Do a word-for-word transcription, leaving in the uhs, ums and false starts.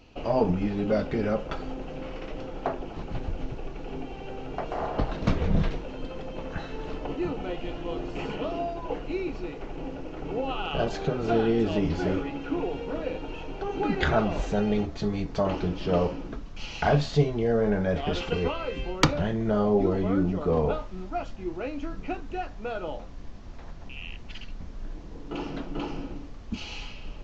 I'll easily back it up. You make it look so easy. Wow. That's because it is easy. Cool bridge. Condescending to me, talking Joe. I've seen your internet history. I know where you go. Mountain Rescue Ranger Cadet Medal.